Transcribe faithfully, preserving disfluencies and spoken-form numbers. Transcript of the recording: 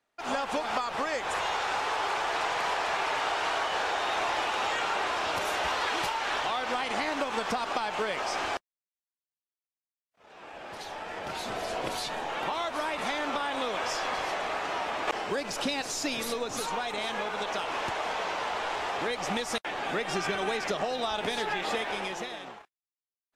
Left hook by Briggs. Hard right hand over the top by Briggs. Hard right hand by Lewis. Briggs can't see Lewis's right hand over the top. Briggs missing. Briggs is going to waste a whole lot of energy shaking his head.